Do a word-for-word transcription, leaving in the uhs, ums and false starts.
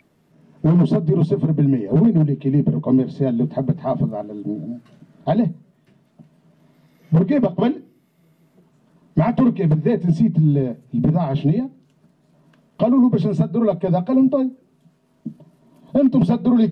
ونصدر صفر بالمية. وين ليكيليبر كوميرسيال اللي تحب تحافظ على ال... عليه؟ بورقيبة قبل مع تركيا بالذات نسيت البضاعة شنية؟ قالوا له باش نصدروا لك كذا، قال لهم طيب انتم صدروا لي